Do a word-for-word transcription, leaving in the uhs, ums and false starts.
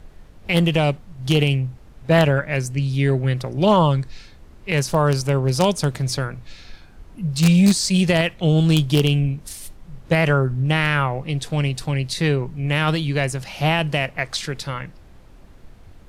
ended up getting better as the year went along as far as their results are concerned. Do you see that only getting better now in twenty twenty-two, now that you guys have had that extra time?